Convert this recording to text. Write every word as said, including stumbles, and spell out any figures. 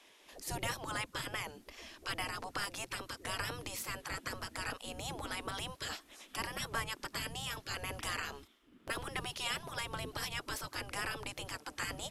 sudah mulai panen. Pada Rabu pagi tampak garam di sentra tambak garam ini mulai melimpah karena banyak petani yang panen garam. Namun demikian, mulai melimpahnya pasokan garam di tingkat petani